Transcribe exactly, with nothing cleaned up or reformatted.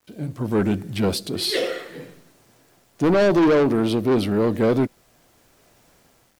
and perverted justice. Then all the elders of Israel gathered